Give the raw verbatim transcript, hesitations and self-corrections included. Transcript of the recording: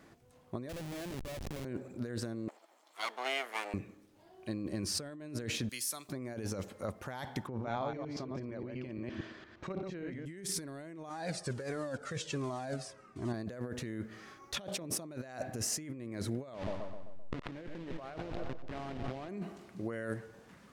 On the other hand, in Baltimore, there's an, I believe in, in, in sermons, there should be something that is of, of practical value, something that we can put to use in our own lives to better our Christian lives. And I endeavor to touch on some of that this evening as well. You can open your Bible to John one, where